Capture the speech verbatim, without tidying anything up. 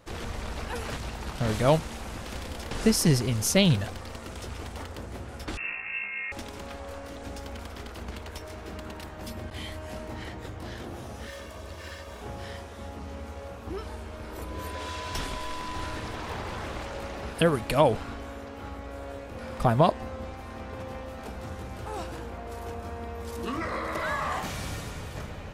There we go. This is insane. There we go. Climb up.